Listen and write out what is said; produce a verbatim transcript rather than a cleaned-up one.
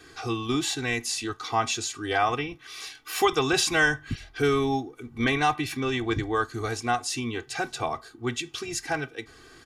hallucinates your conscious reality. For the listener who may not be familiar with your work, who has not seen your TED Talk, would you please kind of